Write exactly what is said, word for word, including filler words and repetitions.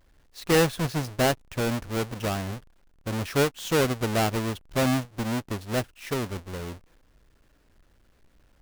Scarce was his back turned toward the giant, than the short sword of the latter was plunged beneath his left shoulder blade.